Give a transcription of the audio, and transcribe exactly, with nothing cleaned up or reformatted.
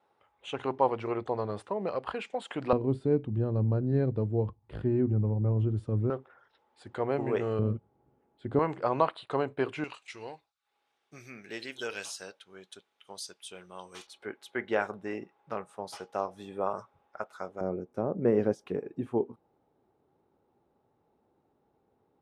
Chaque repas va durer le temps d'un instant, mais après, je pense que de la recette ou bien la manière d'avoir créé ou bien d'avoir mélangé les saveurs, c'est quand même une, Oui. euh, c'est quand même un art qui quand même perdure, tu vois. Mhm. Les livres de recettes, oui, tout conceptuellement, oui. Tu peux, tu peux garder, dans le fond, cet art vivant à travers le temps, mais il reste que, il faut